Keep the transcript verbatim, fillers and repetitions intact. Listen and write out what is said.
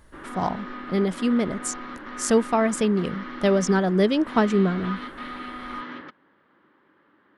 fall, and in a few minutes, so far as they knew, there was not a living Kwajumana.